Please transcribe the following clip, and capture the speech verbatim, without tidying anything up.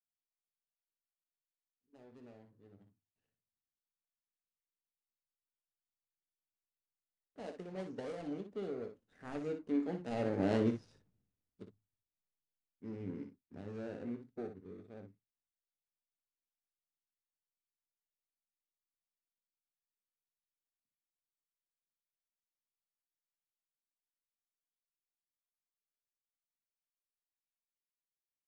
Não, vi não, vi não. É, tem uma ideia muito rasa do que me contaram, mas. Hum, mas é, é muito pouco, sabe?